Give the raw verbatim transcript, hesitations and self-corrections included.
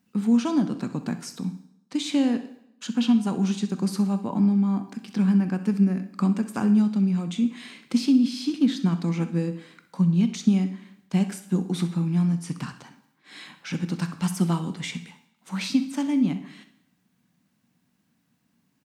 włożone do tego tekstu. Ty się, przepraszam za użycie tego słowa, bo ono ma taki trochę negatywny kontekst, ale nie o to mi chodzi. Ty się nie silisz na to, żeby koniecznie tekst był uzupełniony cytatem, żeby to tak pasowało do siebie. Właśnie wcale nie.